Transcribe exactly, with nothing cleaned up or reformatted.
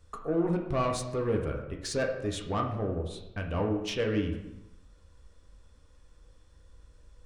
All had passed the river except this one horse and old Sherif.